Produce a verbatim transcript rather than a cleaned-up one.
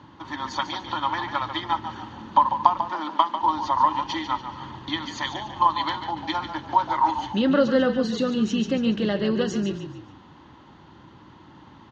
financiamiento en América Latina por parte del Banco de Desarrollo China y el segundo a nivel mundial después de Rusia. Miembros de la oposición insisten en que la deuda significa